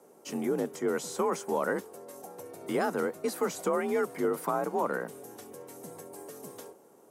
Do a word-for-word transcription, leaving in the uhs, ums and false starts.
unit to your source water. The other is for storing your purified water.